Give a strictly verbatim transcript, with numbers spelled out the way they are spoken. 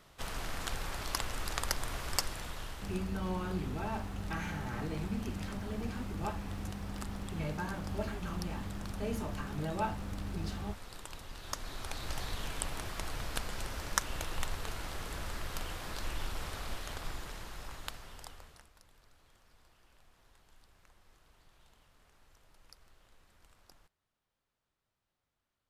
ที่นอนหรือว่าอาหารอะไรไม่ติดขัดอะไรไหมครับหรือว่ายังไงบ้างเพราะว่าทางเราเนี่ยได้สอบถามมาแล้วว่าคุณชอบ